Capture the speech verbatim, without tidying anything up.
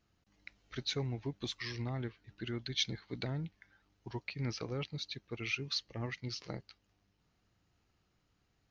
При цьому випуск журналів і періодичних видань у роки незалежності пережив справжній злет.